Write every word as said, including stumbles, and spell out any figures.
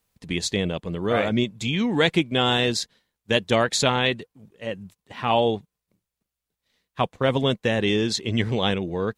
to be a stand-up on the road. Right. I mean, do you recognize that dark side, and how how prevalent that is in your line of work?